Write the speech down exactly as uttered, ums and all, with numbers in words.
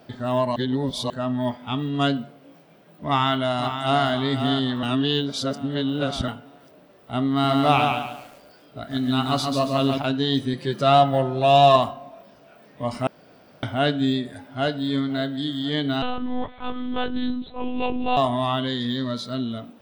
ورسولك محمد وعلى آله وعميل ستم اللسان. أما بعد، فإن أصدق الحديث كتاب الله، وخير هدي هدي نبينا محمد صلى الله عليه وسلم،